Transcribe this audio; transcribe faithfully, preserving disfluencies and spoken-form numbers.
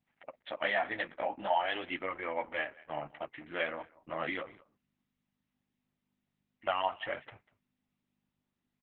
Cioè, poi alla fine, oh, no, Elodie proprio, vabbè, no, infatti zero, no, io, no, certo.